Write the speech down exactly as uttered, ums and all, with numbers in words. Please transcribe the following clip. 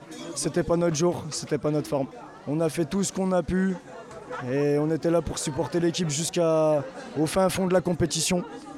C'était pas notre jour, c'était pas notre forme. On a fait tout ce qu'on a pu et on était là pour supporter l'équipe jusqu'au fin fond de la compétition.